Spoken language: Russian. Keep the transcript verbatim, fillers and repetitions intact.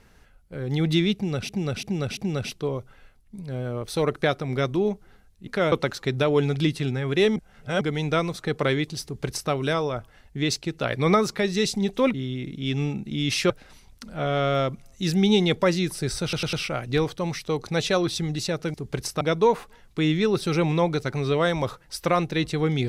Неудивительно, что в сорок пятом году, так сказать, довольно длительное время, гоминдановское правительство представляло весь Китай. Но надо сказать, здесь не только и, и, и еще э, изменение позиции США. Дело в том, что к началу семидесятых годов появилось уже много так называемых стран третьего мира.